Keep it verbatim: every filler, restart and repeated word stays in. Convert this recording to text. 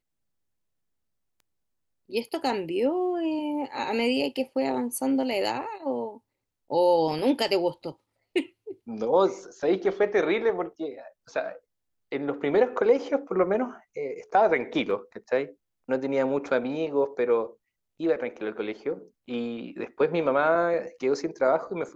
¿Y esto cambió eh, a a medida que fue avanzando la edad o, o nunca te gustó? No, sabéis que fue terrible porque, o sea, en los primeros colegios por lo menos eh, estaba tranquilo, ¿cachai? No tenía muchos amigos, pero iba tranquilo al colegio. Y después mi mamá quedó sin trabajo y me,